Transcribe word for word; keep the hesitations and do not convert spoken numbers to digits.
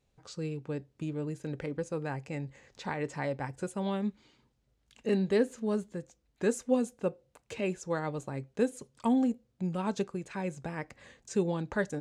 actually would be released in the paper so that I can try to tie it back to someone. And this was the this was the case where I was like, this only logically ties back to one person.